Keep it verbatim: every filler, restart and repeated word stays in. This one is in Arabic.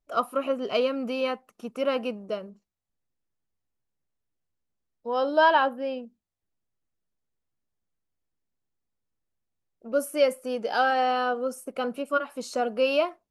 افراح الايام ديت كتيرة جدا. والله العظيم. بص يا سيدي، آه بص كان في فرح في الشرقية.